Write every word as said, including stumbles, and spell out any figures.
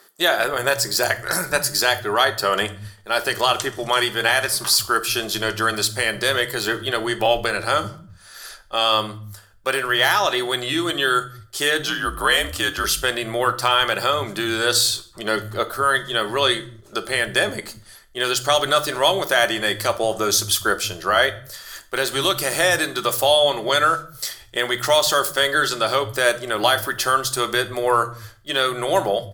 Yeah, I mean, that's exactly that's exactly right, Tony. And I think a lot of people might even added some subscriptions, you know, during this pandemic because, you know, we've all been at home. Um, but in reality, when you and your kids or your grandkids are spending more time at home due to this, you know, occurring, you know, really the pandemic, you know, there's probably nothing wrong with adding a couple of those subscriptions, right? But as we look ahead into the fall and winter, and we cross our fingers in the hope that, you know, life returns to a bit more, you know, normal,